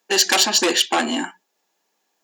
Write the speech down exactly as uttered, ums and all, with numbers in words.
escasas de España.